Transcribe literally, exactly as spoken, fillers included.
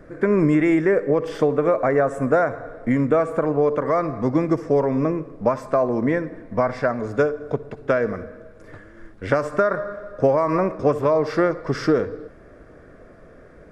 Мерейлі отыз жылдығы аясында ұйымдастырылып отырған бүгінгі форумның басталуымен баршаңызды құттықтаймын. Жастар қоғамның қозғаушы күші.